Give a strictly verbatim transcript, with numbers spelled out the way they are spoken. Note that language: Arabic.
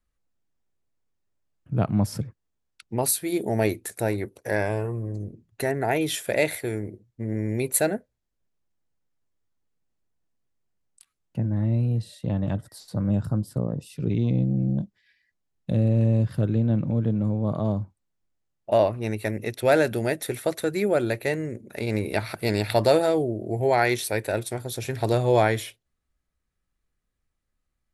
لا، مصري. مصري وميت. طيب أم... كان عايش في آخر مئة سنة. كان عايش يعني ألف وتسعمية وخمسة وعشرين. آه خلينا نقول ان هو اه اه يعني كان اتولد ومات في الفترة دي، ولا كان يعني يعني حضرها وهو عايش ساعتها ألف وتسعمية وخمسة وعشرين، حضرها وهو عايش.